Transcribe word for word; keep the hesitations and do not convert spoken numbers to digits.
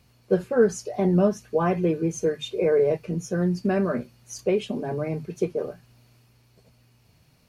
The first and most widely researched area concerns memory, spatial memory in particular.